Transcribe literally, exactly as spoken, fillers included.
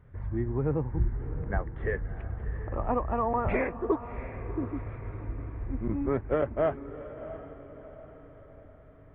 We will. Now kiss. I don't, I don't, I don't want to. Kiss!